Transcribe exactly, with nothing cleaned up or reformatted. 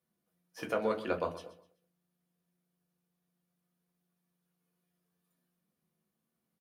C'est à moi qu'il appartient.